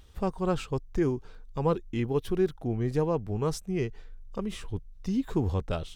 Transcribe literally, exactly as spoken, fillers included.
মুনাফা করা সত্ত্বেও আমার এ বছরের কমে যাওয়া বোনাস নিয়ে আমি সত্যিই খুব হতাশ।